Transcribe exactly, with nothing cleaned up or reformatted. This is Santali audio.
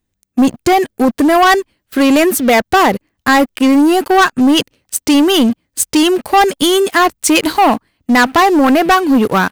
ᱢᱤᱫᱴᱟᱝ ᱩᱛᱱᱟᱹᱣᱟᱱ ᱯᱷᱨᱤᱞᱮᱱᱥ ᱵᱮᱯᱟᱨ ᱟᱨ ᱠᱤᱨᱤᱧᱤᱭᱟᱹ ᱠᱚᱣᱟᱜ ᱢᱤᱫ ᱥᱴᱤᱢᱤᱝ ᱴᱤᱢ ᱠᱷᱚᱱ ᱤᱧ ᱟᱨ ᱪᱮᱫ ᱦᱚᱸ ᱱᱟᱯᱟᱭ ᱢᱚᱱᱮ ᱵᱟᱝ ᱦᱩᱭᱩᱜᱼᱟ ᱾